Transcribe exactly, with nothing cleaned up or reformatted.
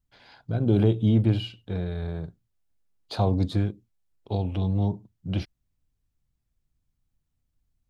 Ben de öyle iyi bir e, çalgıcı olduğumu